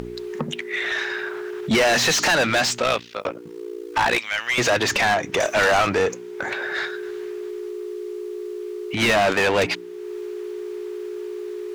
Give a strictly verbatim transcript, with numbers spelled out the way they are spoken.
Yeah, it's just kind of messed up. Uh, adding memories, I just can't get around it. Yeah, they're like